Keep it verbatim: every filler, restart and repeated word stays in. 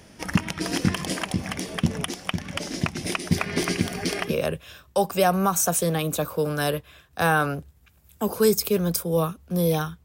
Och vi har massa fina interaktioner. Um, och skitkul med två nya